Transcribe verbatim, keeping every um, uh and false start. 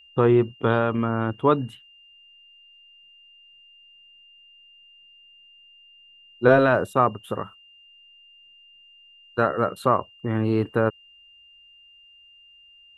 طيب آه، ما تودي. لا لا، صعب بصراحة. لا لا، صعب يعني انت.